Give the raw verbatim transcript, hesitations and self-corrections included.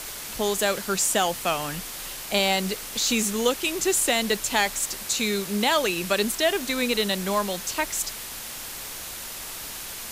pulls out her cell phone and she's looking to send a text to Nellie, but instead of doing it in a normal text